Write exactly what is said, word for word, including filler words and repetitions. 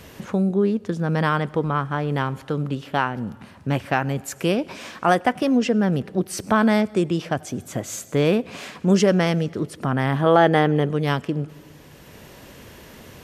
fungují, to znamená, nepomáhají nám v tom dýchání mechanicky, ale taky můžeme mít ucpané ty dýchací cesty, můžeme mít ucpané hlenem nebo nějakým